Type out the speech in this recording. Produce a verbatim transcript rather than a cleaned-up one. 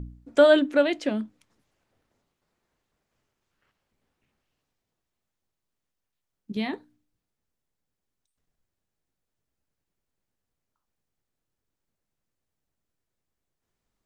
todo el provecho. ¿Ya?